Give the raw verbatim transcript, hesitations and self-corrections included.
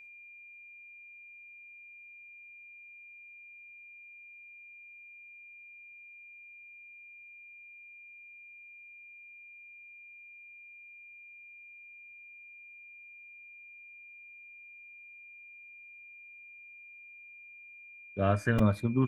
Galatasaray maçında